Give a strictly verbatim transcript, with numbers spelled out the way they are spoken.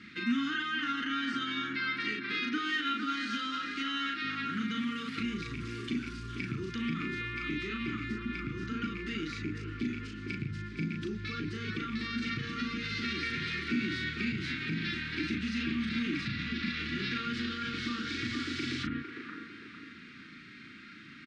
Ignoro la razón, te perdoy a paso que no damos los pisos. Me gusta más, y quiero más, me gustan los pisos. Tú puedes llamar si te doy a piso, piso, piso. Y si quisiéramos piso, esta vez se lo dejo fácil.